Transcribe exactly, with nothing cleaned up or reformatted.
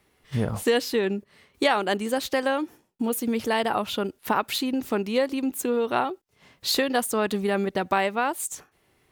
Ja. Sehr schön. Ja, und an dieser Stelle muss ich mich leider auch schon verabschieden von dir, lieben Zuhörer. Schön, dass du heute wieder mit dabei warst.